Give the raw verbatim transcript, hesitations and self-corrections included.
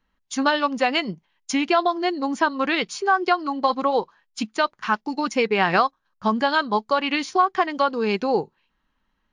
주말농장은 즐겨 먹는 농산물을 친환경 농법으로 직접 가꾸고 재배하여 건강한 먹거리를 수확하는 것 외에도